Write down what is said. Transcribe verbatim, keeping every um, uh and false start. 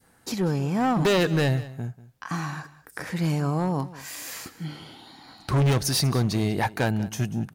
킬로예요? 네, 네. 아, 그래요? 돈이 없으신 건지 약간 주,